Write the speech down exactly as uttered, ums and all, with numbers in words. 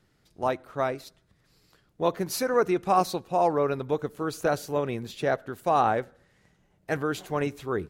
like Christ? Well, consider what the Apostle Paul wrote in the book of First Thessalonians chapter five and verse twenty-three.